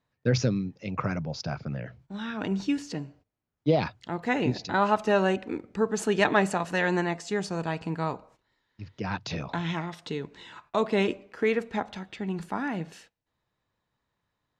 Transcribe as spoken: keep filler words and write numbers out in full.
There's some incredible stuff in there. Wow. In Houston. Yeah. Okay. Houston. I'll have to like purposely get myself there in the next year so that I can go. You've got to. I have to. Okay. Creative Pep Talk turning five.